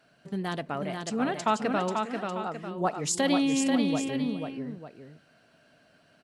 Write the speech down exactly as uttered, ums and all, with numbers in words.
than that about it. Do you want to talk about talk about what you're studying, what you're studying, what you're what you're